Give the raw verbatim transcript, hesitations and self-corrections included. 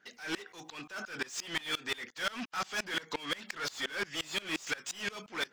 et aller au contact des six millions d'électeurs afin de les convaincre sur leur vision législative pour les